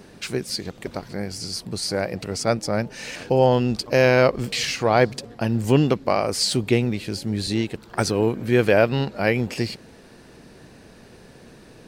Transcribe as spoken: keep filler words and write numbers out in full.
Schwitz. Ich habe gedacht, es muss sehr interessant sein. Und er schreibt ein wunderbares, zugängliches Musik. Also wir werden eigentlich